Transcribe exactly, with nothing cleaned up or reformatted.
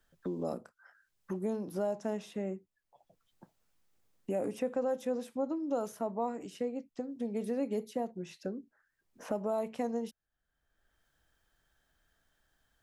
Bak. Bugün zaten şey ya üçe kadar çalışmadım da sabah işe gittim. Dün gece de geç yatmıştım. Sabah erkenden